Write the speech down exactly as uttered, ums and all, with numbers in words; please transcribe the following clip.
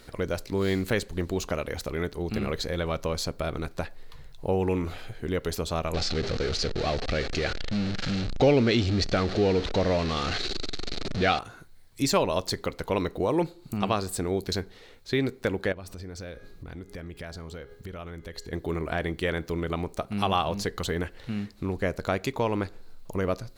Oli tästä, luin Facebookin Puskaradiosta, oli nyt uutinen, mm. oliko se eilen vai toissa päivänä, että Oulun yliopistosairaalassa oli tuota just joku outbreak ja mm-hmm. kolme ihmistä on kuollut koronaan. Ja isolla otsikkolla, että kolme kuollut, mm. avasit sen uutisen. Siinä te lukee vasta siinä se, mä en nyt tiedä mikä se on se virallinen teksti, en kuunnellut äidinkielen tunnilla, mutta mm-hmm. alaotsikko siinä mm. lukee, että kaikki kolme olivat